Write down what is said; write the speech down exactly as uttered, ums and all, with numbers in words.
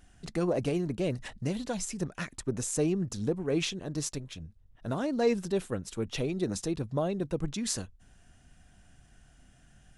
It go again and again. Never did I see them act with the same deliberation and distinction, and I lay the difference to a change in the state of mind of the producer.